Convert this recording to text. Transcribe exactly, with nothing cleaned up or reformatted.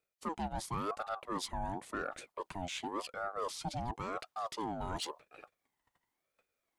The baby said that it was her own fault because she was always sitting in bed at a large